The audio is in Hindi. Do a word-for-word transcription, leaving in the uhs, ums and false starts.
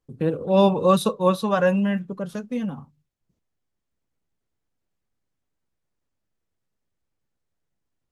तो फिर वो वो सब वो सब अरेंजमेंट तो कर सकती है ना।